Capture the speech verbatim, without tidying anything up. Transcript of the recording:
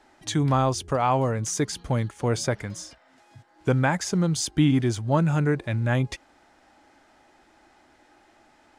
two miles per hour in six point four seconds. The maximum speed is one hundred ninety